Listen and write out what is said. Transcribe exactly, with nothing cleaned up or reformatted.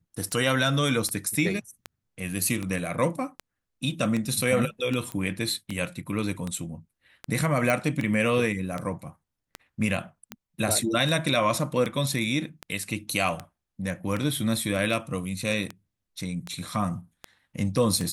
Te estoy hablando de los Ok. textiles, es decir, de la ropa, y también te estoy Ujú. hablando de los juguetes y artículos de consumo. Déjame hablarte primero de la ropa. Mira, la Vale. ciudad en la que la vas a poder conseguir es Quequiao, ¿de acuerdo? Es una ciudad de la provincia de Chenchihan. Entonces,